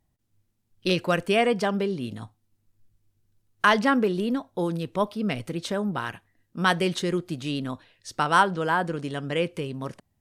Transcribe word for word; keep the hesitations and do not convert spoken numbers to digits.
Il quartiere Giambellino. Al Giambellino ogni pochi metri c'è un bar, ma del Ceruttigino, spavaldo ladro di lambrette e immortali,